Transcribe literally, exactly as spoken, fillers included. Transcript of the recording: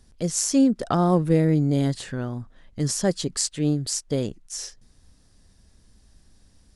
It seemed all very natural in such extreme states.